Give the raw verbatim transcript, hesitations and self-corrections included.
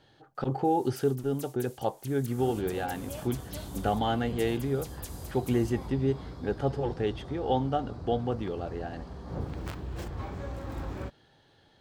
Kakao ısırdığında böyle patlıyor gibi oluyor yani. Full damağına yayılıyor. Çok lezzetli bir e, tat ortaya çıkıyor. Ondan bomba diyorlar yani.